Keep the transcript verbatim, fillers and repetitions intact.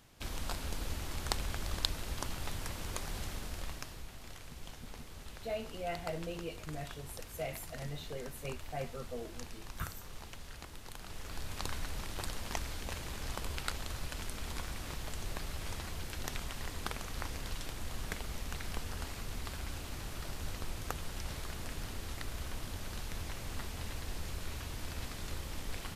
Jane Eyre had immediate commercial success and initially received favourable reviews.